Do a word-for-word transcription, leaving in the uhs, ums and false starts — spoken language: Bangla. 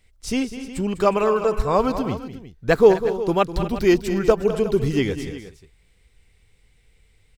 ছি, চুল কামড়ানোটা থামাবে তুমি? দেখো, তোমার থুতুতে চুলটা পর্যন্ত ভিজে গেছে।